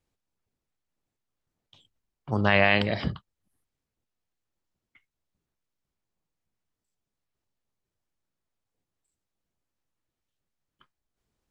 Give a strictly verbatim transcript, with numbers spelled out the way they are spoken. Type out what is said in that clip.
Una ganga.